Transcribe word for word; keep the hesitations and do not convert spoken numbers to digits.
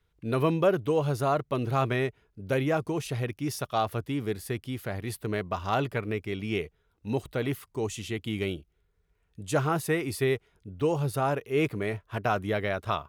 نومبر دو ہزار پندرہ میں دریا کو شہر کی ثقافتی ورثے کی فہرست میں بحال کرنے کے لیے مختلف کوششیں کی گئیں، جہاں سے اسے دو ہزار ایک میں ہٹا دیا گیا تھا۔